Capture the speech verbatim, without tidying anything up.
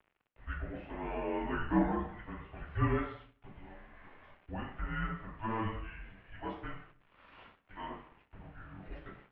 puente, central y, y mástil, y nada, espero que os guste.